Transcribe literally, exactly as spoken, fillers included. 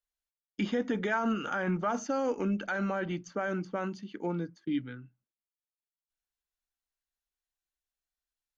Ich hätte gern ein Wasser und einmal die zweiundzwanzig ohne Zwiebeln.